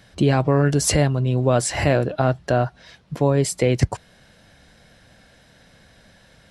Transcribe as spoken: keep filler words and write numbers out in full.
The award ceremony was held at the Boise State College.